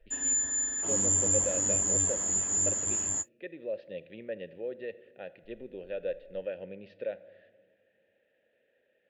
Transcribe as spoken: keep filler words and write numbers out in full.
Pomocné dáta osemdesiat mŕtvych, kedy vlastne k výmene dôjde a kde budú hľadať nového ministra.